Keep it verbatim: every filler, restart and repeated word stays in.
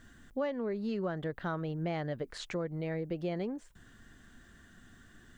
When were you under Kami, man of extraordinary beginnings?